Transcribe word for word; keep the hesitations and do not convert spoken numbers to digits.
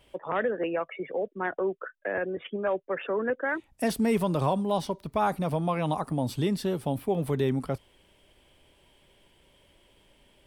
wat hardere reacties op, maar ook uh, misschien wel persoonlijker. Esmee van der Ham las op de pagina van Marianne Akkermans-Linssen van Forum voor Democratie.